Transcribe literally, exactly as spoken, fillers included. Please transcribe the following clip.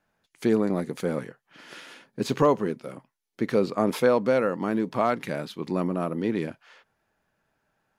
feeling like a failure. It's appropriate, though, because on Fail Better, my new podcast with Lemonada Media,